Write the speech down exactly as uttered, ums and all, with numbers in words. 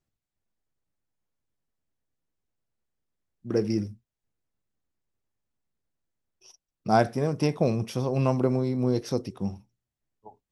Breville. A ver, tiene, tiene como mucho, un nombre muy, muy exótico.